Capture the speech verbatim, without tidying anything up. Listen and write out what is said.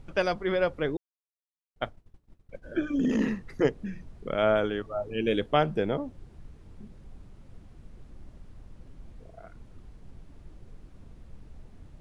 Esta es la primera pregunta. Vale, vale. El elefante, ¿no?